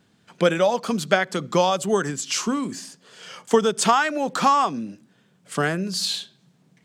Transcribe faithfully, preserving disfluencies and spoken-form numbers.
But it all comes back to God's word, his truth. For the time will come, friends,